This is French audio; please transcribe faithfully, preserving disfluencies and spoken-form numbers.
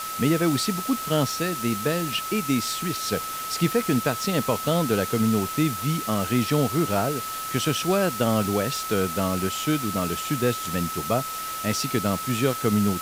Mais il y avait aussi beaucoup de Français, des Belges et des Suisses, ce qui fait qu'une partie importante de la communauté vit en région rurale, que ce soit dans l'ouest, dans le sud ou dans le sud-est du Manitoba, ainsi que dans plusieurs communautés